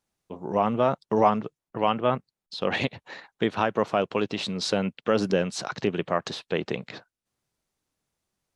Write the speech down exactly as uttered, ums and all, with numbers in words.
Rwanda, Rwanda, Rwanda, sorry, with high-profile politicians and presidents actively participating.